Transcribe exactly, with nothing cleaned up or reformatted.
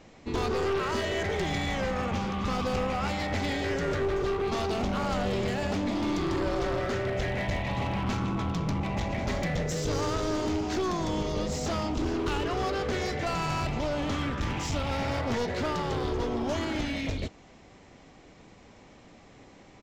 Mother, I am here. Mother, I am here. Mother, I am here. Some cool, some I don't want to be that way. Some will come away.